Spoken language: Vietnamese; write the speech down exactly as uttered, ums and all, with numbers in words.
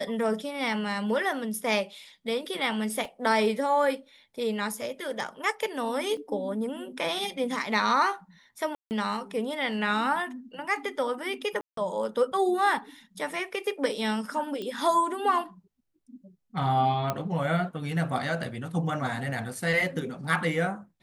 định rồi, khi nào mà mỗi lần mình sạc, đến khi nào mình sạc đầy thôi thì nó sẽ tự động ngắt kết nối của những cái điện thoại đó. Xong rồi nó kiểu như là nó nó ngắt tới tối với cái tốc độ tối ưu á, cho phép cái thiết bị ờ, không bị hư, đúng không? Ờ, đúng rồi á, tôi nghĩ là vậy á, tại vì nó thông minh mà nên là nó sẽ tự động ngắt đi á.